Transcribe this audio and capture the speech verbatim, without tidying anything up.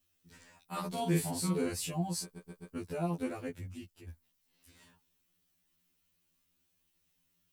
Ardent défenseur de la science, le tard de la République.